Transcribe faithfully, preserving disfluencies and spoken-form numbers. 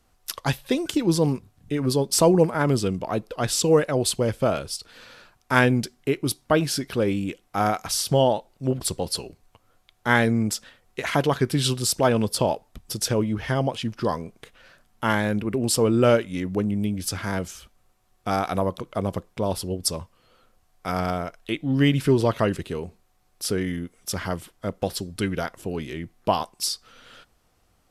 I think it was on it was on sold on Amazon, but I I saw it elsewhere first, and it was basically uh, a smart water bottle, and it had like a digital display on the top to tell you how much you've drunk, and would also alert you when you needed to have uh, another another glass of water. Uh, it really feels like overkill to to have a bottle do that for you, but